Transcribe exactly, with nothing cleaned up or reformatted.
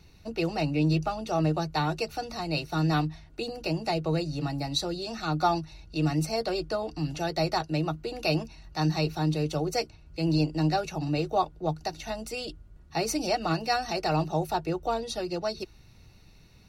表明願意幫助美國打擊芬太尼泛濫，邊境逮捕嘅移民人數已經下降，移民車隊亦都唔再抵達美墨邊境，但係犯罪組織仍然能夠從美國獲得槍支。喺星期一晚間喺特朗普發表關稅嘅威脅